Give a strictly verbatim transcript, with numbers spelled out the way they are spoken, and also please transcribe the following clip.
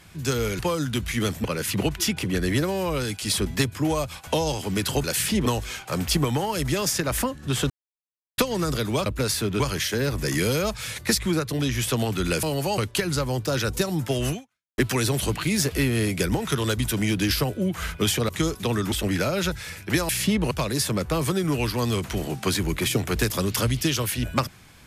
de Paul depuis maintenant la fibre optique, bien évidemment, qui se déploie hors métro. La fibre, dans un petit moment, eh bien, c'est la fin de ce temps en Indre-et-Loire, à la place de Loir-et-Cher d'ailleurs. Qu'est-ce que vous attendez justement de la vente? Quels avantages à terme pour vous et pour les entreprises, et également que l'on habite au milieu des champs ou sur la que dans le son village? Eh bien, fibre, parler ce matin. Venez nous rejoindre pour poser vos questions peut-être à notre invité Jean-Philippe Martin.